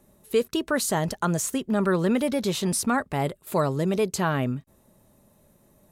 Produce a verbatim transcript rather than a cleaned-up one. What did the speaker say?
fifty percent on the Sleep Number limited edition smart bed for a limited time.